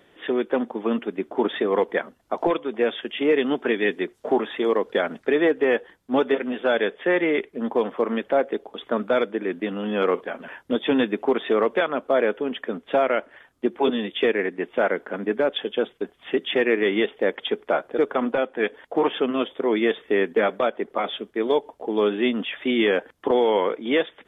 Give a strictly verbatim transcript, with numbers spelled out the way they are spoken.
Să uităm cuvântul de curs european. Acordul de asociere nu prevede curs european, prevede modernizarea țării în conformitate cu standardele din Uniunea Europeană. Noțiunea de curs european apare atunci când țara depune cerere de țară candidat și această cerere este acceptată. Deocamdată cursul nostru este de a bate pasul pe loc cu lozinci fie pro-est,